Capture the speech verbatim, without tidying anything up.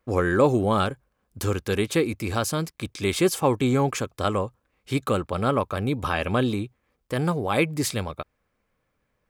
व्हडलो हुंवार धर्तरेच्या इतिहासांत कितलेशेच फावटीं येवंक शकतालो ही कल्पना लोकांनी भायर मारली तेन्ना वायट दिसलें म्हाका.